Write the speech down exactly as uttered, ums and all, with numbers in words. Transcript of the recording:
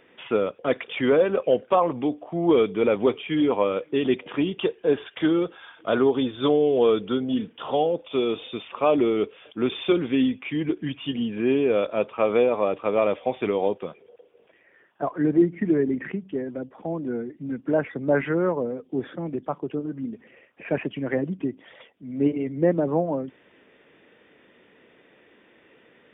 actuelle, on parle beaucoup de la voiture électrique. Est-ce que à l'horizon deux mille trente, ce sera le, le seul véhicule utilisé à travers, à travers la France et l'Europe? Alors, le véhicule électrique va prendre une place majeure au sein des parcs automobiles. Ça, c'est une réalité. Mais même avant